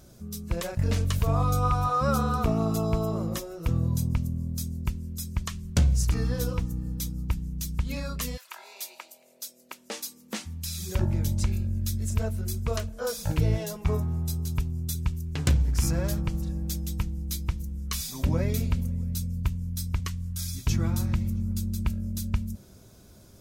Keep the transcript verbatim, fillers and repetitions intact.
that I could follow. Still, you give me no guarantee. It's nothing but a gamble. Except the way you try.